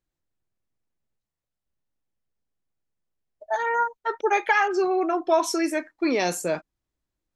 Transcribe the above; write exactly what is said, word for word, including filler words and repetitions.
Por acaso, não posso dizer que conheça.